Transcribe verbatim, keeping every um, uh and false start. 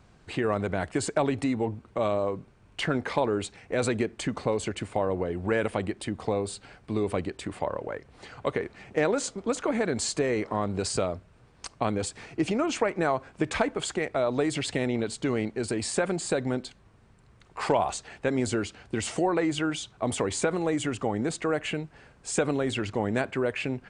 here on the back. This L E D will uh, turn colors as I get too close or too far away. Red if I get too close, blue if I get too far away. Okay, and let's let's go ahead and stay on this uh, on this. If you notice right now, the type of scan, uh, laser scanning it's doing is a seven-segment cross. That means there's there's four lasers. I'm sorry, seven lasers going this direction, seven lasers going that direction,